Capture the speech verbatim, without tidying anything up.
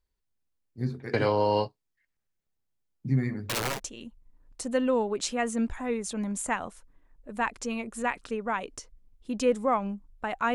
Es- eh, eh, Pero, dime, dime. To the law which he has imposed on himself, of acting exactly right. He did wrong by